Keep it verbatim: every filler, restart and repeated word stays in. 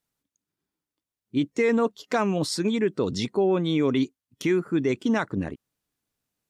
一定の期間を過ぎると時効により給付できなくなり、